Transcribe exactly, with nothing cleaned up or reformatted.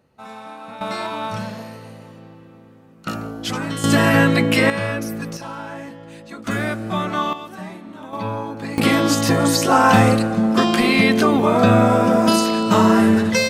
Try and stand against the tide. Your grip on all they know begins to slide. Repeat the words, I'm